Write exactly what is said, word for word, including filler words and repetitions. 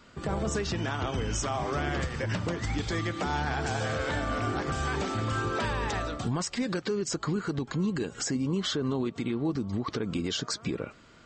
Conversation now is alright when you take it by. В Москве готовится к выходу книга, соединившая новые переводы двух трагедий Шекспира.